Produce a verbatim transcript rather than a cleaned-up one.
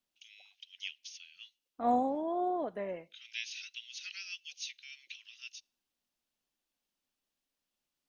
돈이 없어요. 어, 네. 그런데 사, 너무 사랑하고 지금 결혼하지